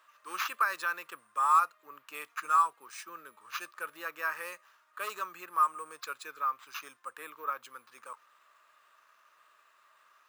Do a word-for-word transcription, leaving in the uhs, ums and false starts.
दोषी पाए जाने के बाद उनके चुनाव को शून्य घोषित कर दिया गया है। कई गंभीर मामलों में चर्चित राम सुशील पटेल को राज्य मंत्री का